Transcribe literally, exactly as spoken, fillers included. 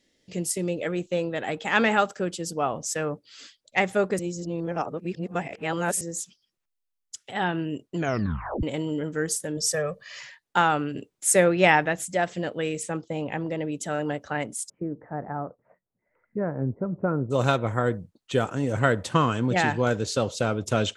consuming everything that I can. I'm a health coach as well. So I focus um and reverse them. So um so yeah, that's definitely something I'm going to be telling my clients to cut out. Yeah, and sometimes they'll have a hard job, a hard time, which yeah. is why the self-sabotage